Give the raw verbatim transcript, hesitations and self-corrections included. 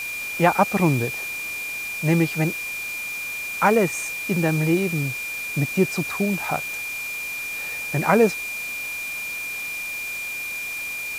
ja, abrundet. Nämlich wenn alles in deinem Leben mit dir zu tun hat. Wenn alles